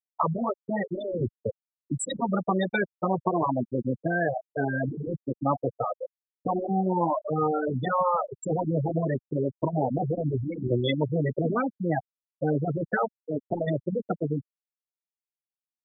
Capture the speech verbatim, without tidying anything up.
a boa série é essa. E sempre o abruptamente stiamo parlando perché all'inizio sono passato. Sono già сьогодні говорять про можливі зміни і можливі призначення. Зазвичай, це моя особиста позиція.